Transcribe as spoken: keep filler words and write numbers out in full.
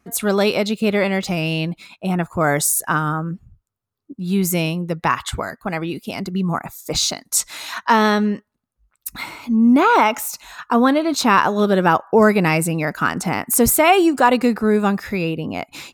It's relate, educate, or entertain. And of course, um, using the batch work whenever you can to be more efficient. Um, Next, I wanted to chat a little bit about organizing your content. So say you've got a good groove on creating it.